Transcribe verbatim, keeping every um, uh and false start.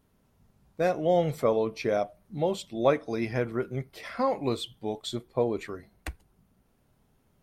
That Longfellow chap most likely had written countless books of poetry.